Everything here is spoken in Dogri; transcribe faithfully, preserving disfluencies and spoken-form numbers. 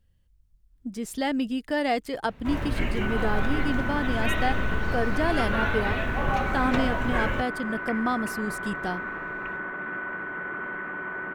जिसलै मिगी घरै च अपनी किश जिम्मेदारियें गी नभाने आस्तै कर्जा लैना पेआ तां में अपने आपै च नकम्मा मसूस कीता।